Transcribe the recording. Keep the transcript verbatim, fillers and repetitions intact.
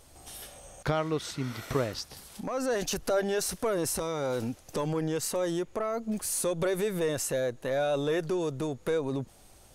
Carlos seemed depressed. Mas a gente está nisso, estamos nisso aí para sobrevivência. É a lei do, do, do